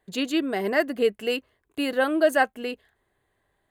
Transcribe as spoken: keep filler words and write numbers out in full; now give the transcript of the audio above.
जी जी मेहनत घेतली ती रंग जातली